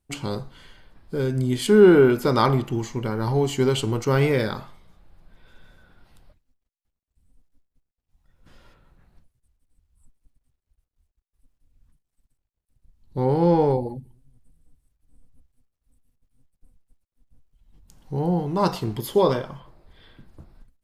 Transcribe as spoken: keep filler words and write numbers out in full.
晨，呃，你是在哪里读书的？然后学的什么专业呀？哦哦，那挺不错的呀。